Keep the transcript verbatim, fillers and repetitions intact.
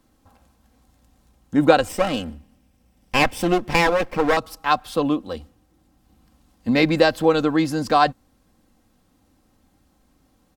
We've got a saying, absolute power corrupts absolutely. And maybe that's one of the reasons God